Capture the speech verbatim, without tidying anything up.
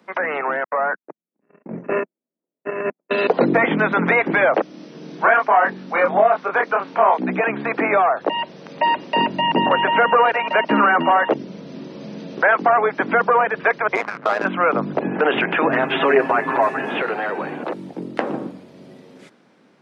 Rampart. Station is in V fifth. Rampart, we have lost the victim's pulse, beginning C P R. We're defibrillating victim Rampart. Rampart, we've defibrillated victim in sinus rhythm. Minister two amp sodium bicarbonate, insert an airway.